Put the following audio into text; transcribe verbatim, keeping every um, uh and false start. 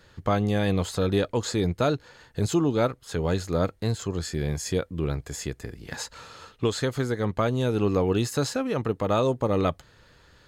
España en Australia Occidental. En su lugar, se va a aislar en su residencia durante siete días. Los jefes de campaña de los laboristas se habían preparado para la